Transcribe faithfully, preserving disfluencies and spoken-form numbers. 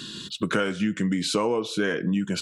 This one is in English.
It's because you can be so upset and you can